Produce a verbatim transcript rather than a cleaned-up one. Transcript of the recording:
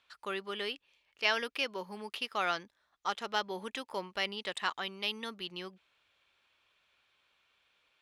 কৰিবলৈ তেওঁলোকে বহুমুখীকৰণ অথবা বহুতো কোম্পানী তথা অন্যান্য বিনিয়োগ